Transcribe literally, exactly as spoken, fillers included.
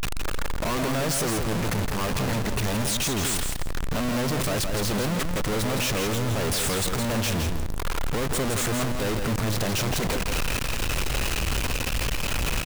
organized the Republican Party and became its chief, nominated vice president but was not chosen by its first convention, worked for the Fremont Dayton presidential ticket.